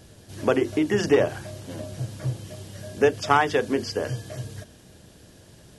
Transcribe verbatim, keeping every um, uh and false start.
But it, it is there. That science admits that.